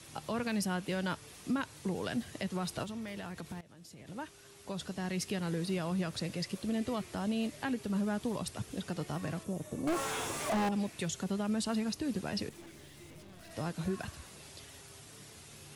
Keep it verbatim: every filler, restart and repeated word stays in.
organisaationa mä luulen, että vastaus on meille aika päivänselvä, koska tämä riskianalyysi ja ohjaukseen keskittyminen tuottaa niin älyttömän hyvää tulosta, jos katsotaan verokertymää. Mutta jos katsotaan myös asiakastyytyväisyyttä, on aika hyvät.